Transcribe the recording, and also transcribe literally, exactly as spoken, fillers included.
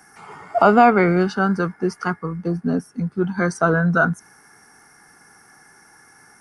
Other variations of this type of business include hair salons and spas.